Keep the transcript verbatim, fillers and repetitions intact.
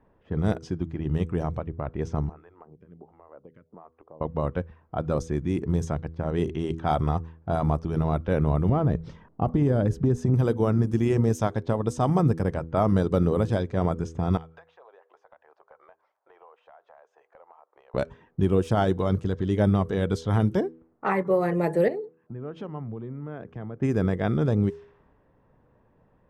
ක්ෂණ සිදු කිරීමේ ක්‍රියාපටිපාටිය සම්බන්ධයෙන් මම හිතන්නේ බොහොම වැදගත් මාතෘකාවක් බවට අද දවසේදී මේ සාකච්ඡාවේ ඒ කාරණා මතුවෙනවට නොඅනුමානයි. අපි එස් බී එස් සිංහල ගුවන්විදුලියේ මේ සාකච්ඡාවට සම්බන්ධ කරගත්තා මෙල්බන් නුවර ශෛල්කා මධ්‍යස්ථාන අධ්‍යක්ෂවරයෙක් ලෙස කටයුතු කරන නිරෝෂා ජයසේකර මහත්මියව. නිරෝෂා අයිබෝන් කියලා පිළිගන්නවා අපේ වැඩසටහනට. අයිබෝන් මధుර. නිරෝෂා මම මුලින්ම කැමතියි දැනගන්න දැන්